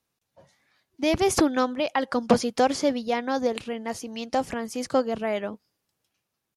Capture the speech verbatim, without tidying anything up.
Debe su nombre al compositor sevillano del Renacimiento Francisco Guerrero.